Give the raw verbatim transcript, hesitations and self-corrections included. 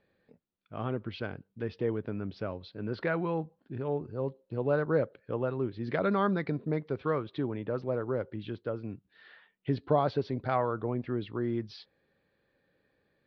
one hundred percent. They stay within themselves. And this guy will, he'll, he'll, he'll let it rip. He'll let it loose. He's got an arm that can make the throws too. When he does let it rip, he just doesn't, his processing power going through his reads,